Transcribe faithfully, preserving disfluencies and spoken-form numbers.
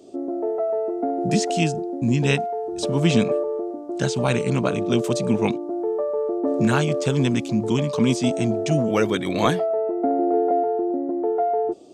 These kids needed supervision. That's why they end up at the level forty group home. Now you're telling them they can go in the community and do whatever they want.